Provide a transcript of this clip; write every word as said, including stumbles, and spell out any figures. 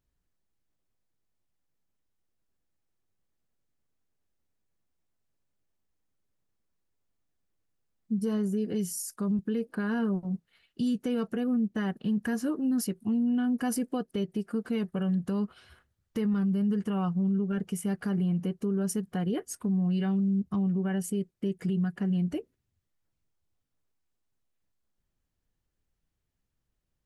Ya es, di- es complicado. Y te iba a preguntar, en caso, no sé, un, un caso hipotético que de pronto te manden del trabajo a un lugar que sea caliente, ¿tú lo aceptarías? Como ir a un, a un lugar así de clima caliente.